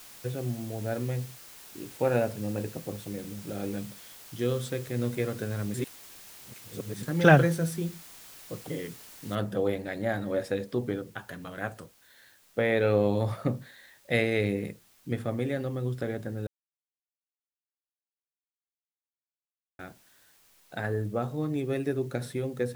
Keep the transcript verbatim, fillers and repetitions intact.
Eso mudarme fuera de Latinoamérica por eso mismo, la verdad. Yo sé que no quiero tener a mis hijos. Si a mi Claro, empresa sí, porque no te voy a engañar, no voy a ser estúpido, acá es más barato. Pero eh, mi familia no me gustaría tener al bajo nivel de educación que